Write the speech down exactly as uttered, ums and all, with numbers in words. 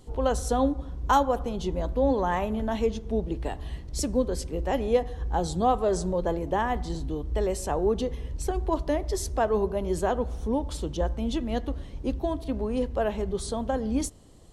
População ao atendimento online na rede pública. Segundo a Secretaria, as novas modalidades do telesaúde são importantes para organizar o fluxo de atendimento e contribuir para a redução da lista